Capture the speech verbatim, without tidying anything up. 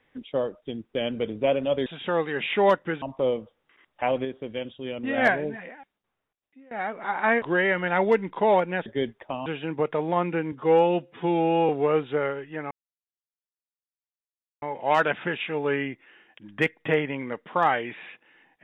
chart since then, but is that another necessarily a short business of how this eventually unravels? Yeah, yeah, I, I agree. I mean, I wouldn't call it necessarily a good decision, but the London Gold Pool was, uh, you know, artificially dictating the price.